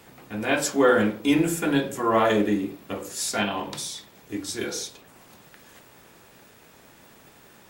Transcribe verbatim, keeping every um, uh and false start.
And that's where an infinite variety of sounds exist.